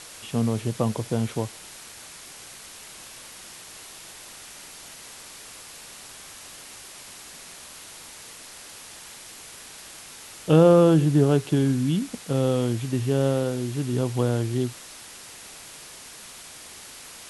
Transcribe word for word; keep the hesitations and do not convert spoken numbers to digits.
Non, j'ai pas encore fait un choix. Euh, je dirais que oui. Euh, j'ai déjà, j'ai déjà voyagé